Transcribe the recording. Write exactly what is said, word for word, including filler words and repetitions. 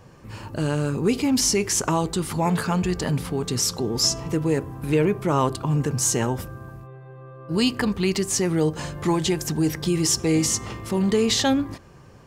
Uh, we came six out of one hundred forty schools. They were very proud on themselves. We completed several projects with Kiwi Space Foundation.